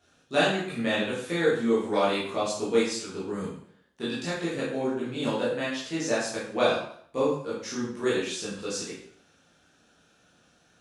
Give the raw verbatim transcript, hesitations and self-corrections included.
Lanyard commanded a fair view of Roddy across the waist of the room. The detective had ordered a meal that matched his aspect well, both of true British simplicity.